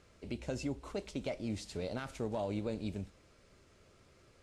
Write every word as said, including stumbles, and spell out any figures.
because you'll quickly get used to it, and after a while you won't even